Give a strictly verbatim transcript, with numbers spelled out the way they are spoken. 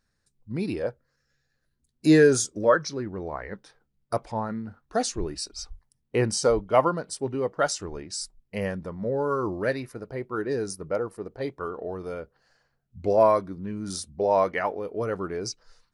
media is largely reliant upon press releases. And so governments will do a press release, and the more ready for the paper it is, the better for the paper or the blog, news blog outlet, whatever it is.